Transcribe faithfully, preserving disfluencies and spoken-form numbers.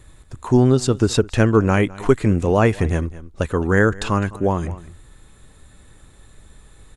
The coolness of the September night quickened the life in him like a rare tonic wine.